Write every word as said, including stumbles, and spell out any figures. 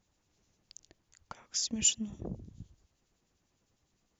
как смешно